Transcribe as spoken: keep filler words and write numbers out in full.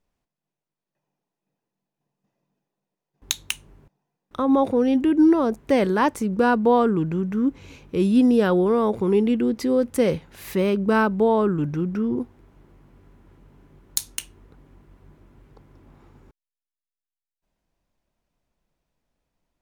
Ọmọkùnrin dúdú náà tẹ̀ láti gbá bọ́ọ̀lù dúdú. Èyí ni àwòrán ọkùnrin dúdú tí ó tẹ̀ fẹ́ gbá bọ́ọ̀lù dúdú.